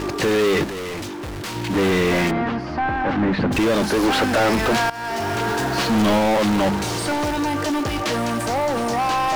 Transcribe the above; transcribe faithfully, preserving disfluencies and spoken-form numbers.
de, de administrativa no te gusta tanto, no, no,